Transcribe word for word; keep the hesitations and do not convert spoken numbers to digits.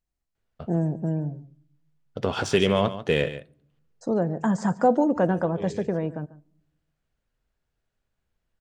うんうん。あと走り回って、そうだね。あ、サッカーボールかなんか渡しとけばいいかな。